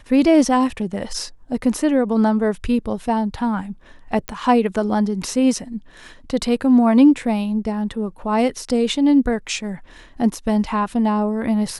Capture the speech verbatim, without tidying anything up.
Three days after this, a considerable number of people found time, at the height of the London season, to take a morning train down to a quiet station in Berkshire and spend half an hour in a